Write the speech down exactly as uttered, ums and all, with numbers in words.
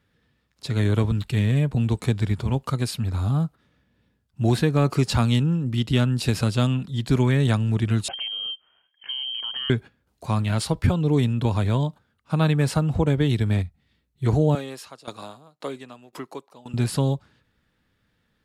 제가 여러분께 봉독해 드리도록 하겠습니다. 모세가 그 장인 미디안 제사장 이드로의 양무리를 광야 서편으로 인도하여 하나님의 산 호렙에 이르매 여호와의 사자가 떨기나무 불꽃 가운데서